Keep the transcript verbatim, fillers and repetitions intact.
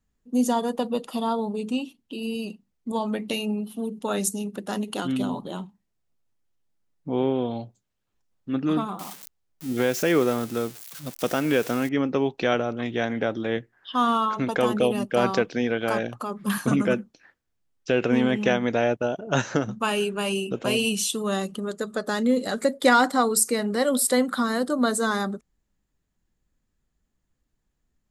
इतनी ज्यादा तबीयत खराब हो गई थी कि वॉमिटिंग, फूड पॉइजनिंग, पता नहीं क्या क्या हो हम्म। गया। ओ, मतलब हाँ। वैसा ही होता है, मतलब अब पता नहीं रहता ना कि मतलब वो क्या डाल रहे हैं क्या नहीं डाल रहे। हाँ पता कब नहीं कब रहता। उनका चटनी रखा है, कब कब उनका चटनी में क्या हम्म। मिलाया था। वही वही पता वही नहीं। इशू है कि मतलब पता नहीं मतलब क्या था उसके अंदर, उस टाइम खाया तो मजा आया।